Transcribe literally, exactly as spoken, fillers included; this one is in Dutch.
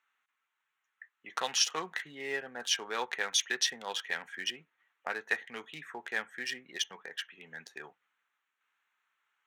Je kan stroom creëren met zowel kernsplitsing als kernfusie, maar de technologie voor kernfusie is nog experimenteel.